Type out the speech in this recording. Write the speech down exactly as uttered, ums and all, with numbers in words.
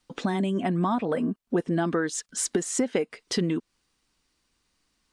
planning and modeling with numbers specific to new